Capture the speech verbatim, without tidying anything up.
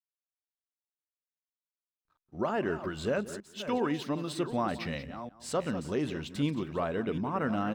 Ryder presents Stories from the Supply Chain. Southern Glazers teamed with Ryder to modernize